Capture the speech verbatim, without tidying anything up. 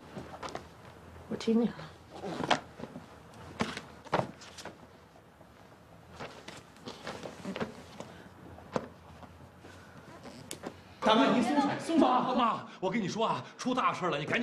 我听你了。大哥，您松手，松手！妈，我跟你说啊，出大事了，你赶紧。